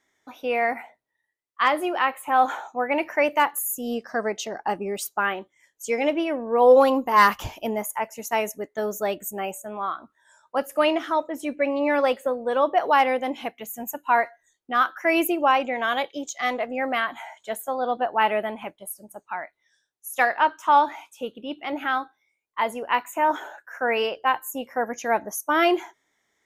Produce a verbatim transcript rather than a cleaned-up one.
Here, as you exhale, we're going to create that C curvature of your spine. So you're going to be rolling back in this exercise with those legs nice and long. What's going to help is you bringing your legs a little bit wider than hip distance apart, not crazy wide. You're not at each end of your mat, just a little bit wider than hip distance apart. Start up tall, take a deep inhale. As you exhale, create that C curvature of the spine.